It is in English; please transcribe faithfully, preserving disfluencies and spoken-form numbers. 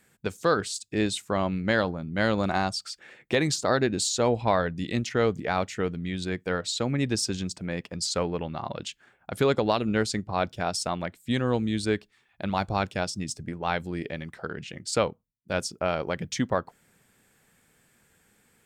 The first is from Marilyn. Marilyn asks, getting started is so hard. The intro, the outro, the music, there are so many decisions to make and so little knowledge. I feel like a lot of nursing podcasts sound like funeral music, and my podcast needs to be lively and encouraging. So that's uh, like a two-part